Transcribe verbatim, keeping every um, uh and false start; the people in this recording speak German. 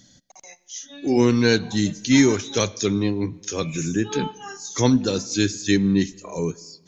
Ohne die geostationären Satelliten kommt das System nicht aus.